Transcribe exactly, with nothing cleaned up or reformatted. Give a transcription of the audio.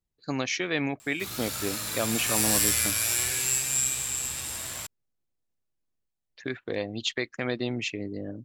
yakınlaşıyor ve muhbirlik mi yapıyor? Yanlış anlamadıysam. Tüh be, hiç beklemediğim bir şeydi ya.